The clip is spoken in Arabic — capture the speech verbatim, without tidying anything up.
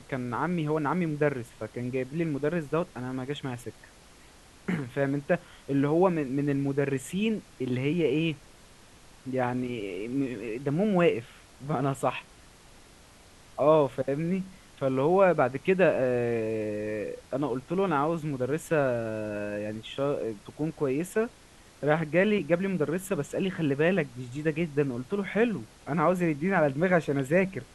كان عمي هو، انا عمي مدرس، فكان جايب لي المدرس دوت، انا ما جاش معايا سكه. فاهم انت؟ اللي هو من من المدرسين اللي هي ايه، يعني م- دمهم واقف بمعنى صح. اه فاهمني. فاللي هو بعد كده آه، انا قلت له انا عاوز مدرسة يعني شا... تكون كويسة. راح جالي جاب لي مدرسة، بس قال لي خلي بالك دي شديدة جدا. قلت له حلو، انا عاوز يديني على دماغي عشان اذاكر.